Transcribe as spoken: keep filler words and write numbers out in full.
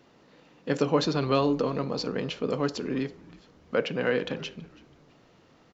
If the horse is unwell, the owner must arrange for the horse to receive veterinary attention.